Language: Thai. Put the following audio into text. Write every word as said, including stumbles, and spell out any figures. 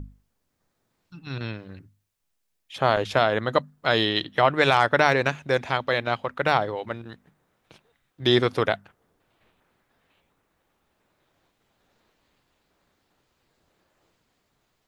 อืมใช่ใช่แล้วมันก็ไอย้อนเวลาก็ได้ด้วยนะเดินทางไปในอนาคตก็ได้โหมันดีสุดๆอะ